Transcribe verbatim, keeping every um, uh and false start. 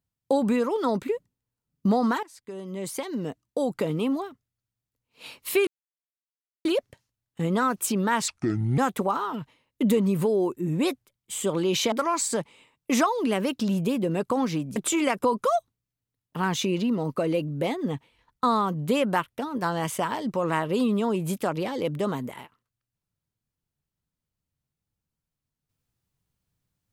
Au bureau non plus. Mon masque ne sème aucun émoi. Philippe, un anti-masque notoire, de niveau huit sur l'échelle de Ross, jongle avec l'idée de me congédier. « Tu la coco? » renchérit mon collègue Ben en débarquant dans la salle pour la réunion éditoriale hebdomadaire.